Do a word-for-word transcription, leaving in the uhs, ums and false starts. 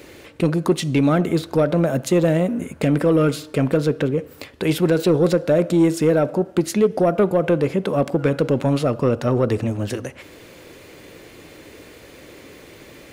क्योंकि कुछ डिमांड इस क्वार्टर में अच्छे रहे हैं केमिकल और केमिकल सेक्टर के, तो इस वजह से हो सकता है कि ये शेयर आपको पिछले क्वार्टर क्वार्टर देखे तो आपको बेहतर परफॉर्मेंस आपको रहता हुआ देखने को मिल सकता है।